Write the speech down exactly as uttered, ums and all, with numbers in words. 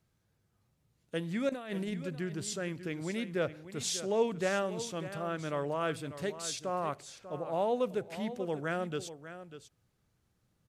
And you and I need to do the same thing. We need to, to slow down sometime in our lives and take stock of all of the people around us